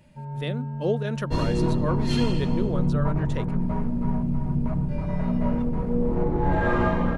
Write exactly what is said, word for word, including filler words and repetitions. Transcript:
Then, old enterprises are resumed and new ones are undertaken.